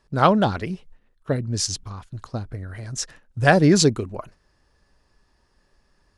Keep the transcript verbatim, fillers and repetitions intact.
"Now, Noddy," cried Missus Boffin, clapping her hands, "that is a good one."